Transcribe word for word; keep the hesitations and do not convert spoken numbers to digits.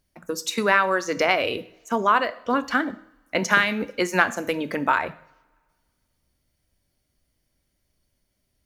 like those two hours a day, it's a lot of, a lot of time. And time is not something you can buy.